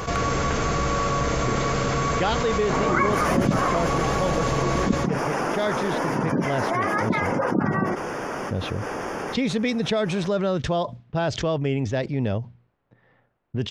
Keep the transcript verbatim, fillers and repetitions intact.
Gottlieb is the world first Chargers. Chargers can pick last week. That's right. That's right. Chiefs have beaten the Chargers eleven out of the twelve, past twelve meetings, that you know.